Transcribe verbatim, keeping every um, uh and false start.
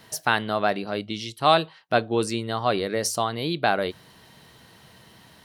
فناوری‌های دیجیتال و گزینه‌های رسانه‌ای برای